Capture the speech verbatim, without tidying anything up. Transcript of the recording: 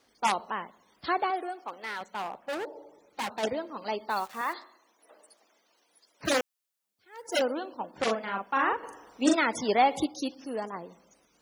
ต่อไปถ้าได้เรื่องของ now ต่อปุ๊บต่อไปเรื่องของอะไรต่อคะถ้าเจอเรื่องของ pronoun ปั๊บวินาทีแรกที่คิดคืออะไร